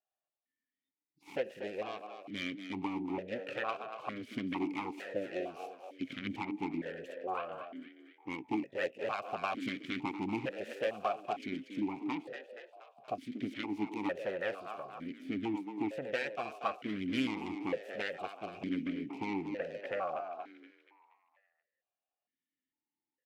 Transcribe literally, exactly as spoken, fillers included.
essentially and above when you cannot have somebody else who is a contact of yours or uh, like talk about your contact, and you have to send that picture to that person. Because how does it get into someone else's phone? Right? So there's, there's some background stuff doing now that's not just being handed by a code in the cloud.